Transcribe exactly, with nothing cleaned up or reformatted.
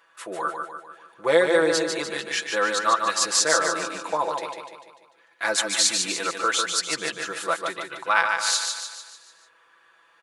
For where there is an image, there is not necessarily equality, as we see in a person's image reflected in glass.